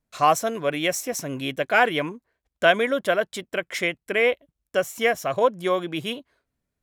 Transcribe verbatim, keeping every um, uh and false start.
हासन्वर्यस्य सङ्गीतकार्यं तमिळुचलच्चित्रक्षेत्रे तस्य सहोद्योगिभिः